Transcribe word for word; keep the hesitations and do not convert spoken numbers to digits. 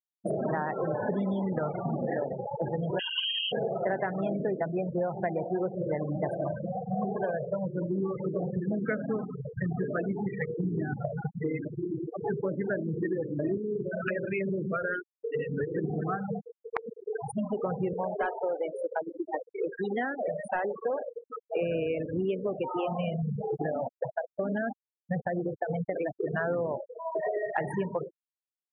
la, el screening, los, los tratamiento y también cuidados paliativos y rehabilitación. Hola, estamos en vivo con un caso de encefalitis equina. Eh, ¿Se puede decir al Ministerio de Salud? ¿Hay riesgo para el paciente humano? Sí se confirmó un caso de encefalitis equina en Salto. Eh, el riesgo que tienen las personas no está directamente relacionado al cien por ciento.